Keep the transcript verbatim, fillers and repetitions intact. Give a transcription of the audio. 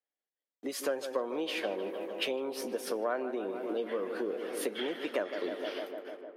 This transformation changed the surrounding neighborhood significantly.